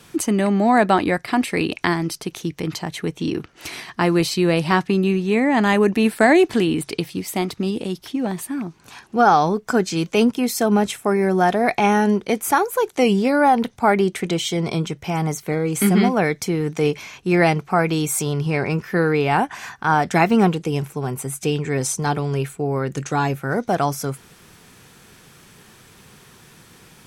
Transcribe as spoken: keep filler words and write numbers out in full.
to know more about your country and to keep in touch with you. I wish you a happy new year, and I would be very pleased if you sent me a Q S L. Well, Koji, thank you so much for your letter, and it sounds like the year-end party tradition in Japan is very similar mm-hmm. to the year-end party scene here in Korea. Uh, driving under the influence is dangerous not only for the driver, but also